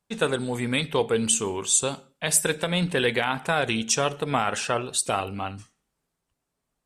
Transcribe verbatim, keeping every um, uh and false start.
La nascita del movimento open source è strettamente legata a Richard Marshall Stallman.